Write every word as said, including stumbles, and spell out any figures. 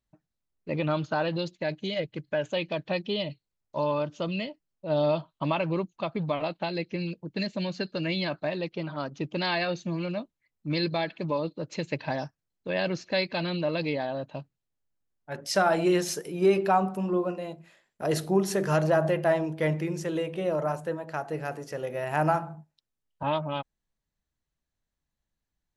लेकिन हम सारे दोस्त क्या किए कि पैसा इकट्ठा किए और सबने अ, हमारा ग्रुप काफी बड़ा था, लेकिन उतने समोसे तो नहीं आ पाए, लेकिन हाँ जितना आया उसमें हम लोगों ने मिल बांट के बहुत अच्छे से खाया। तो यार उसका एक आनंद अलग ही आया था। अच्छा, ये ये काम तुम लोगों ने अ, स्कूल से घर जाते टाइम कैंटीन से लेके और रास्ते में खाते खाते चले गए है ना? हाँ हाँ।